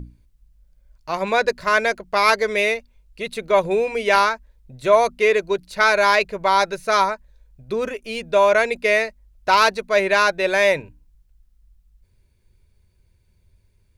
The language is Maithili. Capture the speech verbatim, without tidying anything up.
अहमद खानक पागमे किछु गहूम या जौ केर गुच्छा राखि बादशाह दुर्र ई दौरनिकेँ ताज पहिरा देलनि।